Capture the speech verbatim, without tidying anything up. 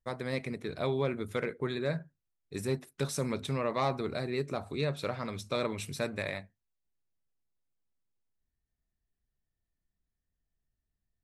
بعد ما هي كانت الأول بفرق كل ده، ازاي تخسر ماتشين ورا بعض والأهلي يطلع فوقيها؟ بصراحة أنا مستغرب ومش مصدق يعني.